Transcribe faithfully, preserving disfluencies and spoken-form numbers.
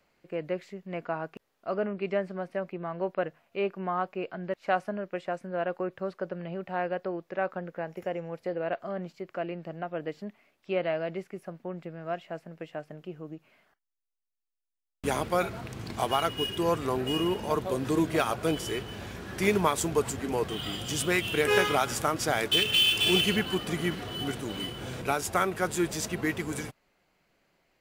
के अध्यक्ष ने कहा कि अगर उनकी जन समस्याओं की मांगों पर एक माह के अंदर शासन और प्रशासन द्वारा कोई ठोस कदम नहीं उठाएगा तो उत्तराखंड क्रांतिकारी मोर्चा द्वारा अनिश्चितकालीन धरना प्रदर्शन किया जाएगा, जिसकी संपूर्ण जिम्मेवार शासन प्रशासन की होगी। यहाँ पर आवारा कुत्तों और लंगूरों और बंदरों के आतंक से तीन मासूम बच्चों की मौत होगी, जिसमें एक पर्यटक राजस्थान से आए थे, उनकी भी पुत्री की मृत्यु हुई। राजस्थान का जो जिसकी बेटी गुजरी